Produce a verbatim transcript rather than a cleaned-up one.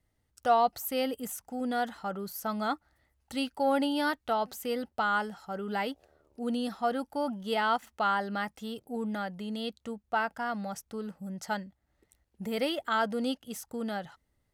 Topsail स्कुनरहरूसँग त्रिकोणीय topsail पालहरूलाई उनीहरूको ग्याफ पालमाथि उड्न दिने टुप्पाका मस्तुल हुन्छन्, धेरै आधुनिक स्कुनर।